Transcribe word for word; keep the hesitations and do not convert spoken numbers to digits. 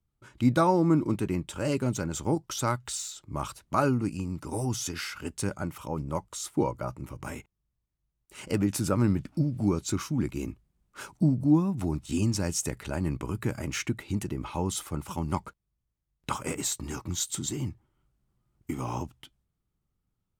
Die Daumen unter den Trägern seines Rucksacks macht Balduin große Schritte an Frau Nocks Vorgarten vorbei. Er will zusammen mit Ugur zur Schule gehen. Ugur wohnt jenseits der kleinen Brücke ein Stück hinter dem Haus von Frau Nock. Doch er ist nirgends zu sehen. Überhaupt